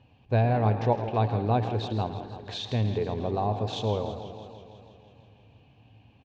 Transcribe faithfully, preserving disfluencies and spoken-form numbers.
There I dropped like a lifeless lump extended on the lava soil.